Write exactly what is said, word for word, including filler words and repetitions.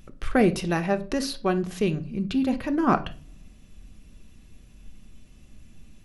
Pray till I have this one thing, indeed I cannot.